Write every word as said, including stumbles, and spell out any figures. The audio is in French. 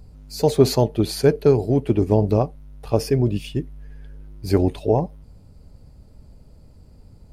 cent soixante-sept route de Vendat, tracé modifié, zéro trois